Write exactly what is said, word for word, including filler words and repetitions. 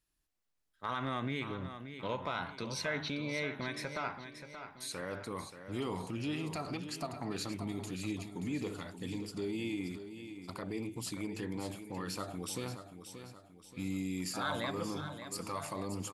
Fala, meu amigo. Opa, tudo certinho e aí, como é que você tá? Certo. Viu? Outro dia a gente tava. Lembra que você estava conversando comigo outro dia de comida, cara? Que a gente daí acabei não conseguindo terminar de conversar com você. E você Ah, tava lembro, falando, você tava falando de